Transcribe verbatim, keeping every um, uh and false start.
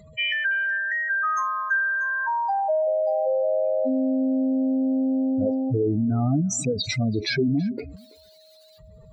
That's pretty nice. Let's try the tree mark.